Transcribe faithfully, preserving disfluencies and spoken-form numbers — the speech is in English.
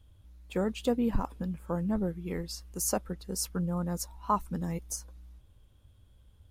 George W. Hoffman For a number of years, the separatists were known as Hoffmanites.